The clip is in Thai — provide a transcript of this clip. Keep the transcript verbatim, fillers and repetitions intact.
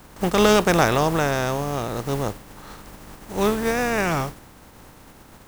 มันก็เลิกไปหลายรอบแล้วอะแล้วก็แบบโอ๊ยแย่